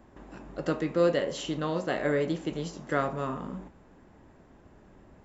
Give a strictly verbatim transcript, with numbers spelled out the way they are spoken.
the people that she knows like already finish the drama